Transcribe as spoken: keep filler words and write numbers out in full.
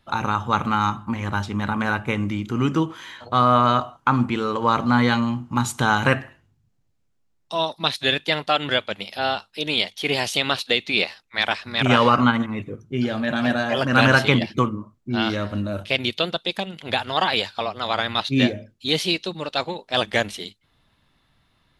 arah warna merah sih, merah-merah candy. Dulu tuh eh, ambil warna yang Mazda Red. Oh, Mazda Red yang tahun berapa nih? Eh, ini ya, ciri khasnya Mazda itu ya, Iya merah-merah, warnanya itu. Iya eh, merah-merah elegan merah-merah sih ya. candy tone. Eh, Iya benar. Candy tone tapi kan nggak norak ya kalau warnanya Mazda. Iya. Iya sih itu menurut aku elegan sih.